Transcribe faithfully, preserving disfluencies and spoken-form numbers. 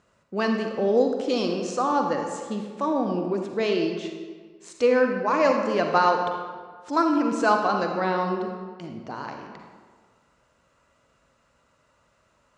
When the old king saw this, he foamed with rage, stared wildly about, flung himself on the ground, and died.